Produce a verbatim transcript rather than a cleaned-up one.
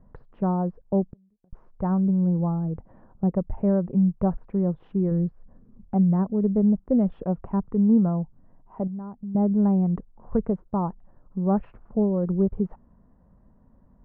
jaws opened astoundingly wide, like a pair of industrial shears, and that would have been the finish of Captain Nemo, had not Ned Land, quick as thought, rushed forward with his